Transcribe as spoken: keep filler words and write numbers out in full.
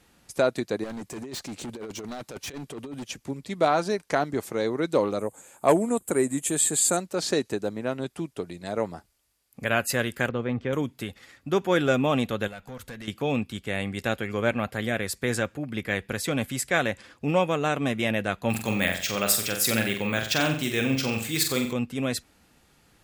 Stato italiani e tedeschi chiude la giornata a centododici punti base, il cambio fra euro e dollaro a uno virgola tredici sessantasette. Da Milano è tutto, linea Roma. Grazie a Riccardo Venchiarutti. Dopo il monito della Corte dei Conti che ha invitato il governo a tagliare spesa pubblica e pressione fiscale, un nuovo allarme viene da Confcommercio. L'associazione dei commercianti denuncia un fisco in continua espansione.